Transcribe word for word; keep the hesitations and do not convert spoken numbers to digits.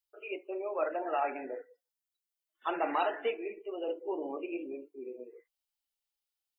எத்தனையோ வருடங்கள் ஆகின்றது. அந்த மரத்தை வீழ்த்துவதற்கு ஒரு நொடியில் வீழ்த்துகிறது.